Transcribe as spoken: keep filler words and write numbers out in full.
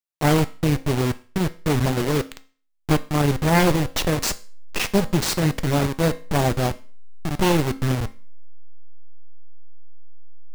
I think it will improve my work, but my vital chest should be something I let Father away with me.